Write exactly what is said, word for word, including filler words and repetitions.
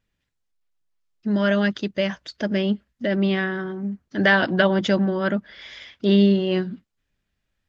que moram aqui perto também da minha, da, da onde eu moro. E